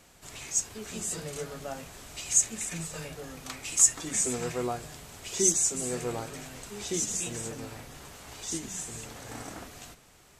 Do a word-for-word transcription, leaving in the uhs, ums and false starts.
Peace, peace in the river light. Peace, peace in the river light. Peace in the river light. Peace in the river light. Peace in the river light. Peace in the river light.